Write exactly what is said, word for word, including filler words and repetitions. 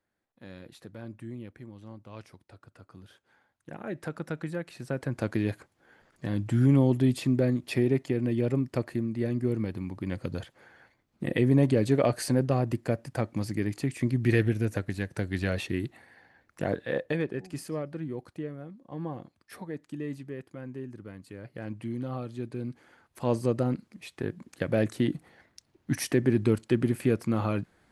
Ee, işte ben düğün yapayım, o zaman daha çok takı takılır. Ya ay, takı takacak kişi zaten takacak. Yani düğün olduğu için ben çeyrek yerine yarım takayım diyen görmedim bugüne kadar. Yani evine gelecek, aksine daha dikkatli takması gerekecek. Çünkü birebir de takacak takacağı şeyi. Yani e- evet, etkisi Evet. vardır, yok diyemem, ama çok etkileyici bir etmen değildir bence ya. Yani düğüne harcadığın fazladan işte, ya belki üçte biri, dörtte biri fiyatına